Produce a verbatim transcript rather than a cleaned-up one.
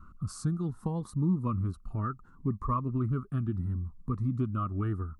A single false move on his part would probably have ended him, but he did not waver.